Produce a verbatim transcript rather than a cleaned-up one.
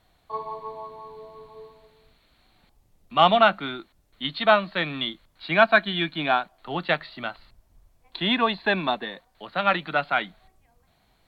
まもなくいちばん線に茅ヶ崎行きが到着します。黄色い線までお下がりください。